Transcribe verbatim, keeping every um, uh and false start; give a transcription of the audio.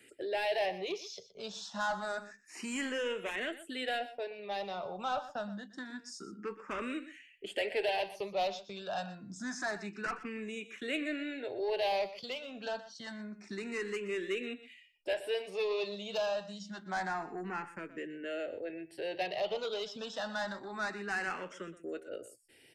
Leider nicht. Ich habe viele Weihnachtslieder von meiner Oma vermittelt bekommen. Ich denke da zum Beispiel an Süßer die Glocken nie klingen oder Klingenglöckchen, Klingelingeling. Das sind so Lieder, die ich mit meiner Oma verbinde. Und äh, dann erinnere ich mich an meine Oma, die leider auch schon tot ist.